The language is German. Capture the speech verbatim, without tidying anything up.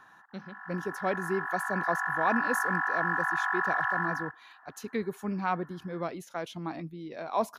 Mhm. Wenn ich jetzt heute sehe, was dann draus geworden ist und, ähm, dass ich später auch da mal so Artikel gefunden habe, die ich mir über Israel schon mal irgendwie, äh, ausg